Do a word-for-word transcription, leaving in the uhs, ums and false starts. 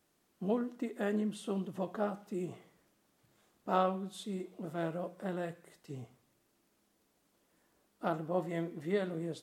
Multi enim sunt vocati, pauci vero electi, albowiem wielu jest